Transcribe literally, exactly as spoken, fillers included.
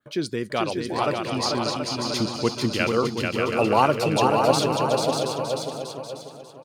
They've got a lot of pieces to put together. A lot of teams are also.